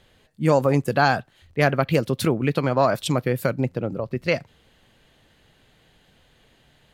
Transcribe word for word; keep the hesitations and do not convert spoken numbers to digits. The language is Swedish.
Jag var inte där. Det hade varit helt otroligt om jag var, eftersom att jag är född nittonhundraåttiotre.